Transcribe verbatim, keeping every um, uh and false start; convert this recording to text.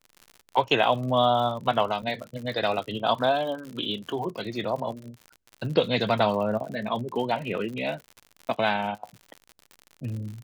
Có khi là ông, ơ, ban đầu là ngay ngay ngay từ đầu là, kiểu như là, ông đã bị thu hút bởi cái gì đó mà ông ấn tượng ngay từ ban đầu rồi đó, nên là ông mới cố gắng hiểu ý nghĩa, hoặc là ừm.